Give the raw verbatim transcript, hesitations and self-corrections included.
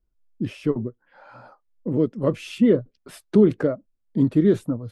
Еще бы. Вот вообще столько интересного,